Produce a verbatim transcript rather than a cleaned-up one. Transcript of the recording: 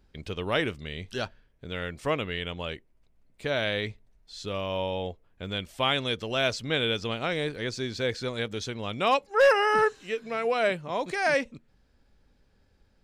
to the right of me. Yeah. And they're in front of me, and I'm like, okay, so – and then finally at the last minute, as I'm like, okay, I guess they just accidentally have their signal on. Nope, get in my way. Okay.